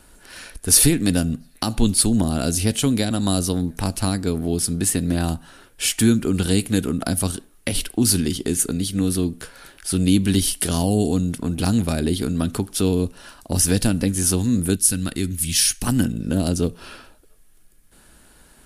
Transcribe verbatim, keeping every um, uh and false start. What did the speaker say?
Das fehlt mir dann ab und zu mal. Also ich hätte schon gerne mal so ein paar Tage, wo es ein bisschen mehr stürmt und regnet und einfach echt usselig ist und nicht nur so so neblig, grau und und langweilig und man guckt so aufs Wetter und denkt sich so, hm, wird's denn mal irgendwie spannend, ne? Also